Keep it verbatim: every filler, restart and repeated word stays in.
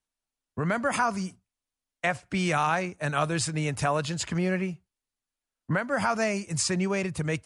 Remember how the F B I and others in the intelligence community, remember how they insinuated to make